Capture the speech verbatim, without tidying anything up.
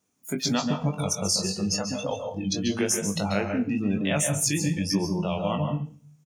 wirklich nach dem Podcast passiert. Und ich habe mich auch mit den Interviewgästen unterhalten, die in den ersten zehn Episoden da waren.